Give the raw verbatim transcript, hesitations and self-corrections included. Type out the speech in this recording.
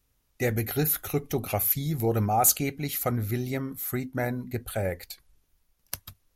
Der Begriff Kryptographie wurde maßgeblich von William Friedman geprägt.